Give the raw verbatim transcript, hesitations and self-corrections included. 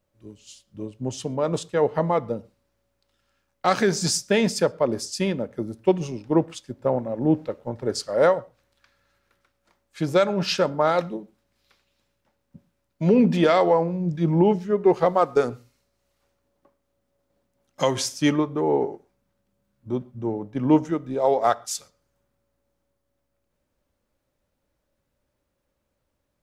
dos, dos muçulmanos, que é o Ramadã. A resistência palestina, quer dizer, todos os grupos que estão na luta contra Israel, fizeram um chamado mundial a um dilúvio do Ramadã, ao estilo do, do, do dilúvio de Al-Aqsa.